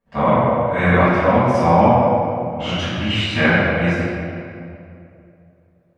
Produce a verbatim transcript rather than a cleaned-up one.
to łatwo, co rzeczywiście jest